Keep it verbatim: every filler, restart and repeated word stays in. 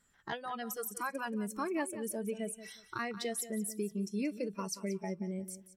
I don't know what I'm supposed to talk about in this podcast episode because I've just been speaking to you for the past forty-five minutes.